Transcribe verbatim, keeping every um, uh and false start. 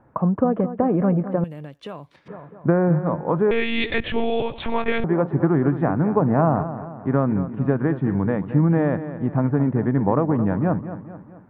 검토하겠다 이런 입장을 내놨죠. 네, 어제 이 애초 청와대 협의가 제대로 이루어지지 않은 거냐 이런 기자들의 질문에 김은혜 이 당선인 대변인 뭐라고 했냐면